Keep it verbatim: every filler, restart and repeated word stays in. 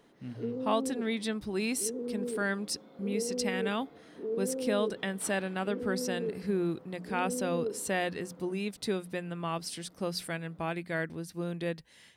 Mm-hmm. Halton Region Police confirmed Musitano was killed and said another person who Nicasso said is believed to have been the mobster's close friend and bodyguard was wounded